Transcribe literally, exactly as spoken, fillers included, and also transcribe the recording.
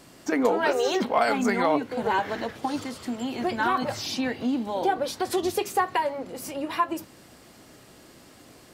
single. That's what I mean? Why I'm I single. I know you could have, but the point is, to me, is but now yeah, it's sheer evil. Yeah, but so just accept that, and you have these...